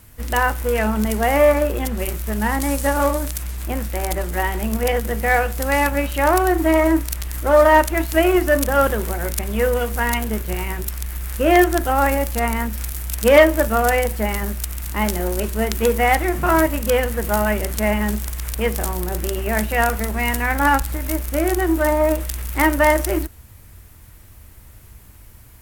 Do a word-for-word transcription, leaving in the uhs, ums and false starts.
About the only way in which the money goes. Instead of running with the girls to every show and dance, roll up your sleeves and go to work and you will find a chance. Give the boy a chance, give the boy a chance. I know it would be better for to give the boy a chance. His home will be your shelter when our lobster to sit and play, and bless his